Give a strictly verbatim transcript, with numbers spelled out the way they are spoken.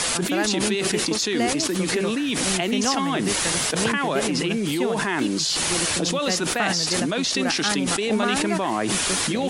The beauty of Beer fifty-two is that you can leave any time. The power is in your hands. As well as the best, most interesting beer money can buy, your